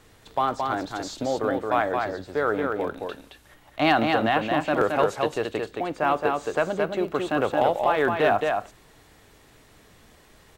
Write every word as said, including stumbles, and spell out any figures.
response times to smoldering fires is very important. And, and the National, National Center of Health Statistics, Statistics points out that seventy-two percent of all fire deaths